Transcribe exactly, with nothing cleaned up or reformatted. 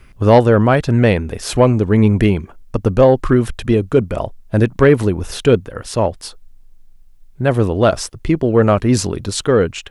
With all their might and main they swung the ringing beam, but the bell proved to be a good bell, and it bravely withstood their assaults. Nevertheless, the people were not easily discouraged.